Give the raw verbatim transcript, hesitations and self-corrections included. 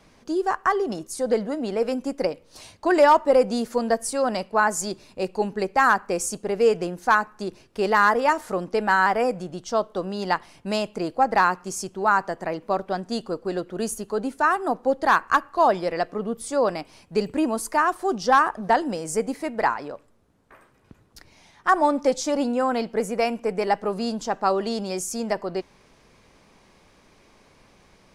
all'inizio del duemilaventitré. Con le opere di fondazione quasi eh, completate si prevede infatti che l'area fronte mare di diciottomila metri quadrati situata tra il porto antico e quello turistico di Fano potrà accogliere la produzione del primo scafo già dal mese di febbraio. A Monte Cerignone il presidente della provincia Paolini e il sindaco del